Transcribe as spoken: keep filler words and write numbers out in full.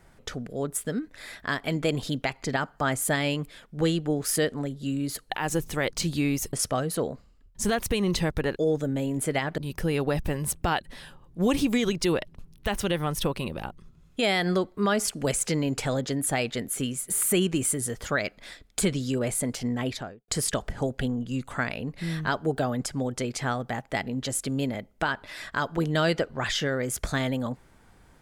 towards them. Uh, and then he backed it up by saying, we will certainly use as a threat to use disposal. So that's been interpreted all the means at our nuclear weapons. But would he really do it? That's what everyone's talking about. Yeah, and look, most Western intelligence agencies see this as a threat to the U S and to NATO to stop helping Ukraine. Mm. Uh, we'll go into more detail about that in just a minute. But uh, we know that Russia is planning on